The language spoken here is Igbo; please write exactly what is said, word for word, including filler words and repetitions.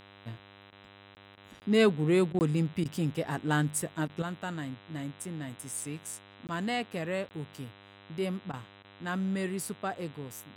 n'egwuregwu Olympic nke Atlanta, Atlanta nineteen ninety-six ma na-ekere òkè dị mkpa na mmeri Super Eagles